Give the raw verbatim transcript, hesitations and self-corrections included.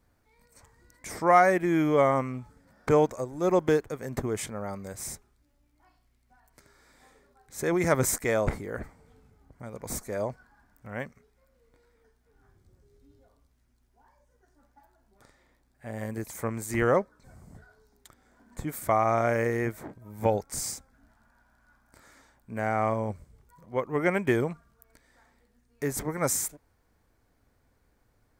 try to um, build a little bit of intuition around this. Say we have a scale here, my little scale, all right? And it's from zero to five volts. Now, what we're going to do is we're going to